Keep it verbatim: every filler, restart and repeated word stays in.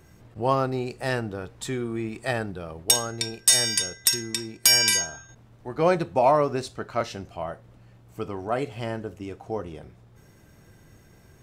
One E and a, two E and a, one E and a, two E and a. We're going to borrow this percussion part for the right hand of the accordion.